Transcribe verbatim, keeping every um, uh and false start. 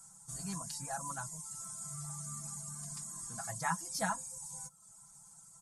Sige, mag-C R muna ako. So, naka-jacket siya.